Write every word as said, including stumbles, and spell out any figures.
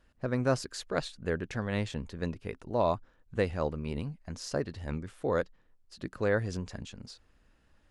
Having thus expressed their determination to vindicate the law, they held a meeting and cited him before it to declare his intentions.